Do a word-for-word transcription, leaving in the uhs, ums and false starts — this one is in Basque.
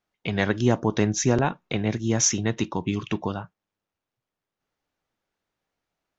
Energia potentziala energia zinetiko bihurtuko da.